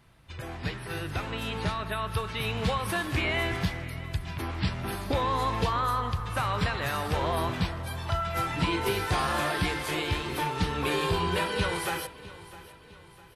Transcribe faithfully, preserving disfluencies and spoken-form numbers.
每次当你悄悄走进我身边，火光照亮了我，你的大眼睛明亮又闪。